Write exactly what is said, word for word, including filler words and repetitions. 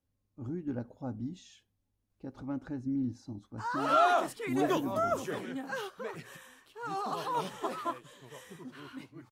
Rue de la Croix-Biche, quatre-vingt-treize mille cent soixante. Ah, qu'est-ce qu'il y a eu?